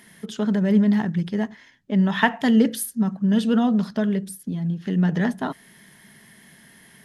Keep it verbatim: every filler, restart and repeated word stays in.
كنتش واخدة بالي منها قبل كده، انه حتى اللبس ما كناش بنقعد نختار لبس يعني في المدرسة.